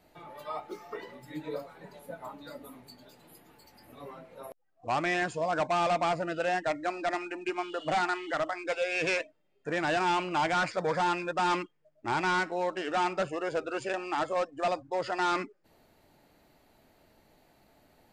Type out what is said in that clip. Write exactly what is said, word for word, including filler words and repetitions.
वामे सोलकपालपाशमितरे खड्गं कनं डिम्डिमं बिभ्राणं करपङ्कजैः त्रिनयनां नागाश्रभूषान्वितां नानाकोटियुगान्तशूरसदृशीं नाशोज्ज्वलद्भूषणाम्